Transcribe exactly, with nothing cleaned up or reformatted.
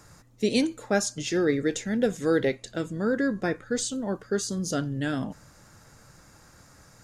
The inquest jury returned a verdict of murder by person or persons unknown.